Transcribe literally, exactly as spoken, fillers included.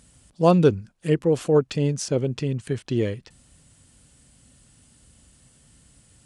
London, April fourteenth, seventeen fifty-eight.